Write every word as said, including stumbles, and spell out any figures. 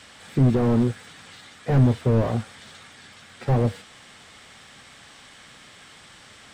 feed on Amafora, California.